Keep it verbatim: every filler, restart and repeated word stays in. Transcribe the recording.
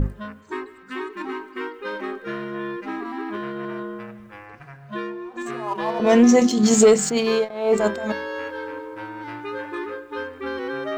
Assim, ó, ao menos eu te dizer se é exatamente